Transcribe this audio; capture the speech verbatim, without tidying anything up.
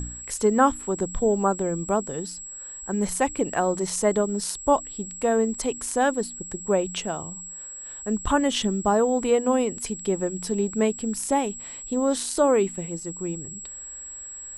Enough were the poor mother and brothers, and the second eldest said on the spot he'd go and take service with the Grey Churl, and punish him by all the annoyance he'd give him till he'd make him say he was sorry for his agreement.